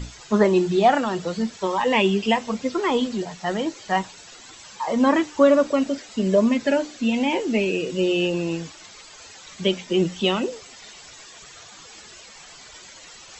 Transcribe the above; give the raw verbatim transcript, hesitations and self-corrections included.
pues en invierno, entonces toda la isla, porque es una isla, ¿sabes? O sea, no recuerdo cuántos kilómetros tiene de, de, de extensión.